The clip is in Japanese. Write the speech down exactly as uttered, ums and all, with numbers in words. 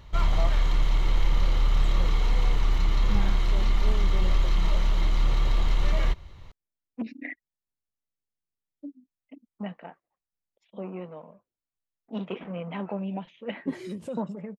なんか、そういうのいいですね、和みます。そうね。